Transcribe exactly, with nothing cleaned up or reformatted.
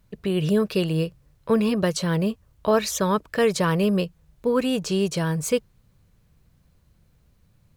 पीढ़ियों के लिए उन्हें बचाने और सौंप कर जाने में पूरी जी जान से